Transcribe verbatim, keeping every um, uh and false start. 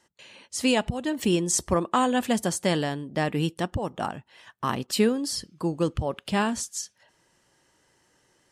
Sveapodden finns på de allra flesta ställen där du hittar poddar. iTunes, Google Podcasts,